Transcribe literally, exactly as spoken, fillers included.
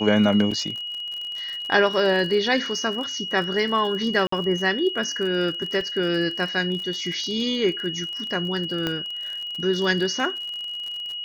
trouver un ami aussi. Alors euh, déjà, il faut savoir si tu as vraiment envie d'avoir des amis, parce que peut-être que ta famille te suffit et que du coup, tu as moins de besoin de ça.